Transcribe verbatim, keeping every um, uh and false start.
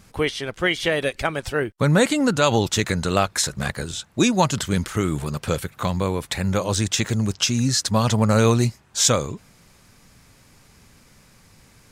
question. Appreciate it coming through. When making the double chicken deluxe at Macca's, we wanted to improve on the perfect combo of tender Aussie chicken with cheese, tomato and aioli. So